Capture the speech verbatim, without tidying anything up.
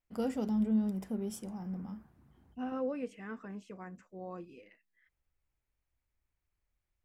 歌手当中有你特别喜欢的吗？呃，我以前很喜欢戳爷，